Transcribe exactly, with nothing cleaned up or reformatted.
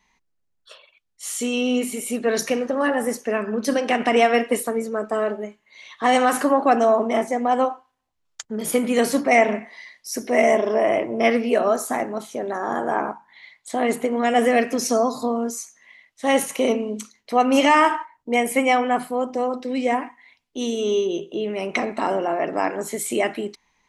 Sí, sí, sí, pero es que no tengo ganas de esperar mucho. Me encantaría verte esta misma tarde. Además, como cuando me has llamado, me he sentido súper, súper eh, nerviosa, emocionada. ¿Sabes? Tengo ganas de ver tus ojos. ¿Sabes? Que mm, tu amiga me ha enseñado una foto tuya y, y me ha encantado, la verdad. No sé si a ti.